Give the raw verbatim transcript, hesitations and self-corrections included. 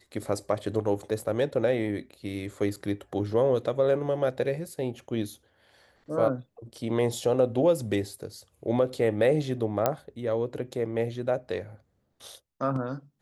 que faz parte do Novo Testamento, né? E que foi escrito por João. Eu estava lendo uma matéria recente com isso, falando Ah, que menciona duas bestas, uma que emerge do mar e a outra que emerge da terra. aham.